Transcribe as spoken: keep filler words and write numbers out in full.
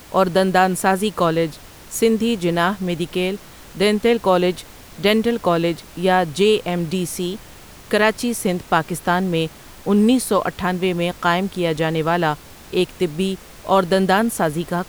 اور دندان سازی کالج سندھی جناح medical dental college dental college یا J M D C Karachi Sindh Pakistan میں انیس سو اٹھانوے میں قائم کیا جانے والا ایک طبی اور دندان سازی کا